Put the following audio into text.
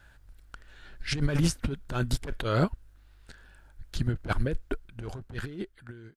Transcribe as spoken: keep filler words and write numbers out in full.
J'ai ma liste d'indicateurs qui me permettent de repérer le